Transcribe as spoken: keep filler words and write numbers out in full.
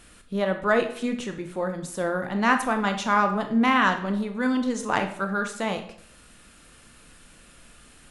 He had a bright future before him, sir, and that's why my child went mad when he ruined his life for her sake.